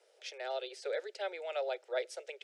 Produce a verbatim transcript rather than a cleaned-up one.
functionality. So every time you want to like write something to